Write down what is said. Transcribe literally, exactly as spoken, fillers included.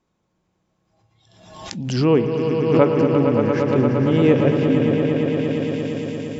джой как ты думаешь ты умнее афины